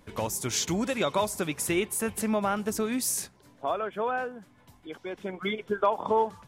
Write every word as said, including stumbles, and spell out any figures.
Gasto Studer. Ja, Gasto, wie sieht es jetzt im Moment so aus? Hallo Joel, ich bin jetzt in Greenfield angekommen.